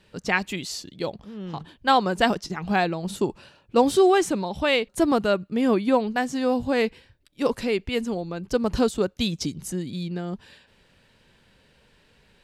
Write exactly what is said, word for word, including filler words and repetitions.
家具使用、嗯、好，那我们再讲回来榕树，榕树为什么会这么的没有用，但是又会又可以变成我们这么特殊的地景之一呢？